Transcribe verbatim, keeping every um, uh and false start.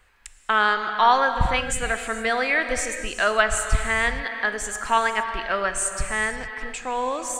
Um, all of the things that are familiar, this is the O S ten, uh, this is calling up the O S ten controls.